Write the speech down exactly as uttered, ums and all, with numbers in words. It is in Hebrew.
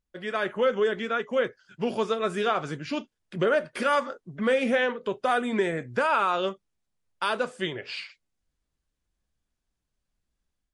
יגיד I quit, והוא יגיד I quit, והוא חוזר לזירה, וזה פשוט באמת קרב מייהם טוטלי נהדר עד הפיניש.